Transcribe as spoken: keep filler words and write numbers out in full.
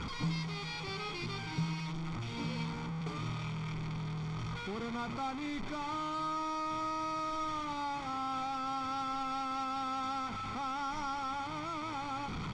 Purna Tanika